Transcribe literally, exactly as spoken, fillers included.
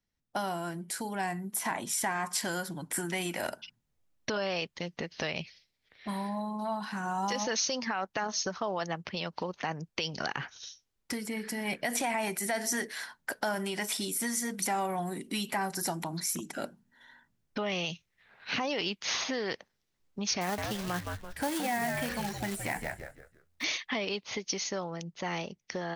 呃，突然踩刹车什么之类的。对对对对，哦，就是好，幸好到时候我男朋友够淡定啦。对对对，而且还也知道，就是呃，你的体质是比较容易遇到这种东西的。对，还有一次，你想要听吗？可以啊，可以跟我分享。还有一次就是我们在跟